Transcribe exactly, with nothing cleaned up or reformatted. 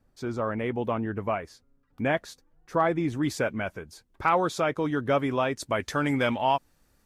are enabled on your device. Next, try these reset methods. Power cycle your Govee lights by turning them off